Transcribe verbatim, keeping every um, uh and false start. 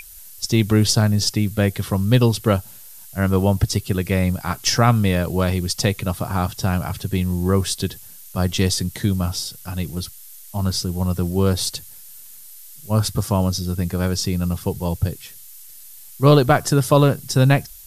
Steve Bruce signing Steve Baker from Middlesbrough. I remember one particular game at Tranmere where he was taken off at half-time after being roasted by Jason Koumas, and it was honestly one of the worst worst performances I think I've ever seen on a football pitch. Roll it back to the follow to the next